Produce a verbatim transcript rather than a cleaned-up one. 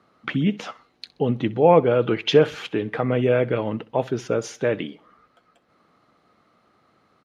Pete und die Borger durch Jeff, den Kammerjäger und Officer Steady.